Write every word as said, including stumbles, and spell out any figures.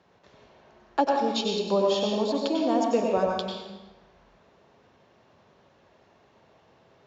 Отключить больше музыки на Сбербанке.